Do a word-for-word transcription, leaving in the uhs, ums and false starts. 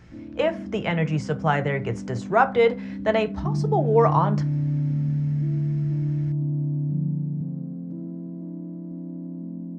If the energy supply there gets disrupted, then a possible war on